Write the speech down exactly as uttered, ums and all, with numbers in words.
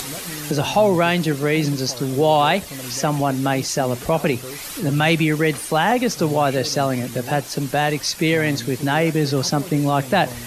There's a whole range of reasons as to why someone may sell a property. There may be a red flag as to why they're selling it. They've had some bad experience with neighbours or something like that.